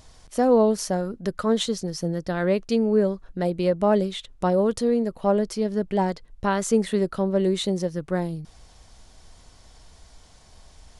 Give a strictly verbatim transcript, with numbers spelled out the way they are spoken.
So also, the consciousness and the directing will may be abolished by altering the quality of the blood passing through the convolutions of the brain.